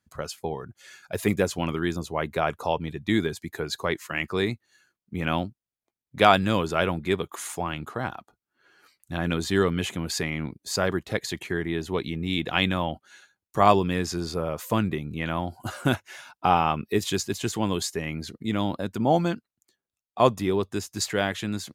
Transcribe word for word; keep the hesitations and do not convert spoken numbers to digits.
press forward. I think that's one of the reasons why God called me to do this, because quite frankly, you know, God knows I don't give a flying crap. And I know Zero Michigan was saying cyber tech security is what you need. I know. Problem is, is uh, funding, you know, um, it's just, it's just one of those things, you know, at the moment, I'll deal with this distractions.